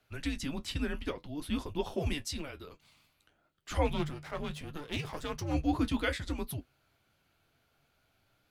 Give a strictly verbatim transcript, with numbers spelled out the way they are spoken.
可能这个节目听的人比较多，所以很多后面进来的创作者他会觉得，哎，好像中文播客就该是这么做。